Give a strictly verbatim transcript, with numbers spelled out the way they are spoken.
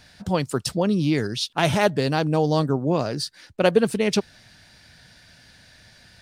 point for twenty years. I had been, I no longer was, but I've been a financial